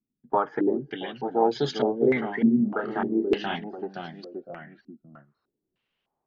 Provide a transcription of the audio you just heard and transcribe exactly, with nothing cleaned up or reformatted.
Porcelain was also strongly influenced by Chinese design.